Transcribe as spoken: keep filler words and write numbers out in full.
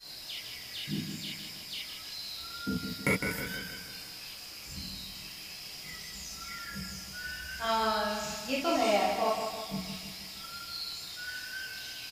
हाँ ये तो है यार।